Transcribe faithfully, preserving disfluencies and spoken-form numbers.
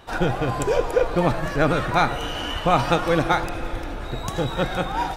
Các bạn xem rồi, khoa, khoa quay lại.